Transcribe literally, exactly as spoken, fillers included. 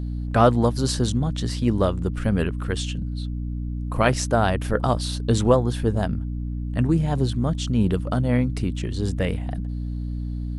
God loves us as much as he loved the primitive Christians. Christ died for us as well as for them, and we have as much need of unerring teachers as they had.